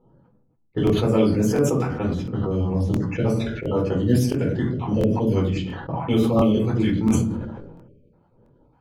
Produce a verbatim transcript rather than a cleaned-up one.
Keď odchádzali z mesiaca, tak vlastne tú časť, ktorá ťa vyniesie, tak ty tam odhodíš. A oni osválili odhodili.